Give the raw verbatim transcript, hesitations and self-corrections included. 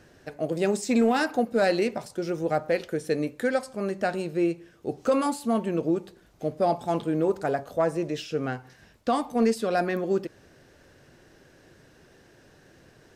On revient aussi loin qu'on peut aller, parce que je vous rappelle que ce n'est que lorsqu'on est arrivé au commencement d'une route qu'on peut en prendre une autre à la croisée des chemins. Tant qu'on est sur la même route